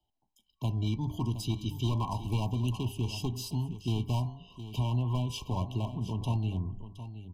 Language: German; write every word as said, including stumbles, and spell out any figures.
Daneben produziert die Firma auch Werbemittel für Schützen, Jäger, Karnevalsportler und Unternehmen.